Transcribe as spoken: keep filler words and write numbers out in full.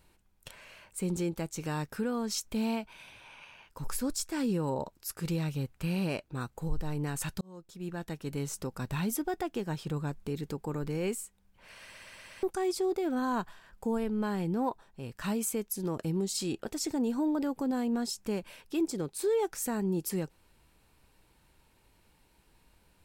先人たちが苦労して穀倉地帯を作り上げて、まあ、広大なサトウキビ畑ですとか大豆畑が広がっているところです。この会場では講演前の、えー、解説の エムシー、 私が日本語で行いまして、現地の通訳さんに通訳